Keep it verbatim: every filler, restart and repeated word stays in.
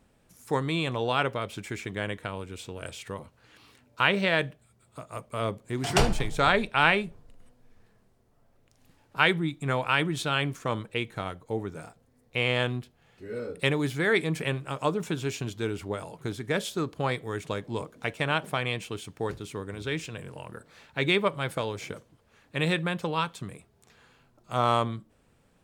for me and a lot of obstetrician gynecologists, the last straw. I had, uh, uh, it was really interesting. So I, I, I re, you know, I resigned from A C O G over that. And Good. And it was very interesting, and other physicians did as well, because it gets to the point where it's like, look, I cannot financially support this organization any longer. I gave up my fellowship, and it had meant a lot to me. Um,